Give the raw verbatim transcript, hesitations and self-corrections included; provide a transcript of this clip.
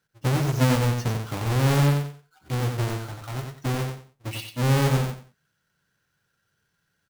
Diese sind zentral in der Charakter bestimmen.